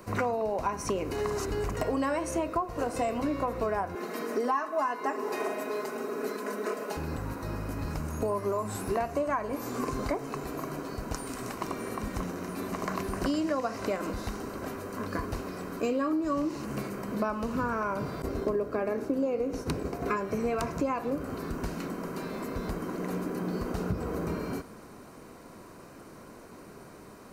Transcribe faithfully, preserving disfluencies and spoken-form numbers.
nuestro asiento. Una vez seco, procedemos a incorporar la guata por los laterales, ¿okay? Y lo vaciamos acá. En la unión vamos a colocar alfileres antes de bastearlo.